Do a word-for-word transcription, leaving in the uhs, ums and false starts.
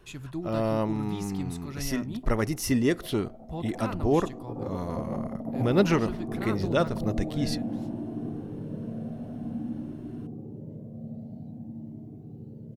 эм, проводить селекцию и отбор э, менеджеров и кандидатов на такие.